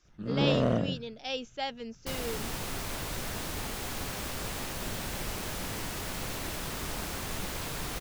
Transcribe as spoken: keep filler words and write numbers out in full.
Lane green in A seven soon.